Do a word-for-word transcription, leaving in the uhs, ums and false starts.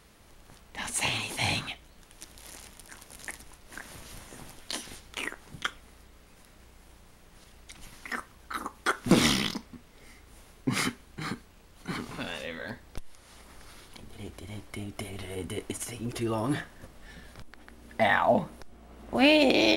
Don't say anything. Whatever. It's taking too long. Ow. Wait.